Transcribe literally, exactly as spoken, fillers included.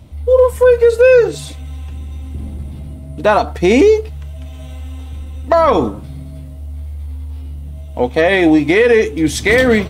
Who the freak is this? Is that a pig? Bro. Okay, we get it. You scary.